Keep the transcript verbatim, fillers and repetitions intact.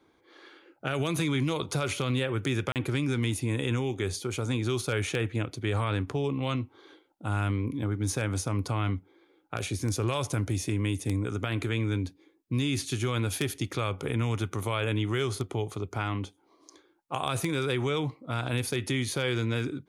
Uh, one thing we've not touched on yet would be the Bank of England meeting in, in August, which I think is also shaping up to be a highly important one. Um, you know, we've been saying for some time, actually since the last M P C meeting, that the Bank of England needs to join the fifty club in order to provide any real support for the pound. I think that they will, uh, and if they do so, then